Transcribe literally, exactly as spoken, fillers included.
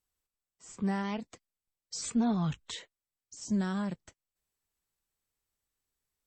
Snart. Snart. Snart.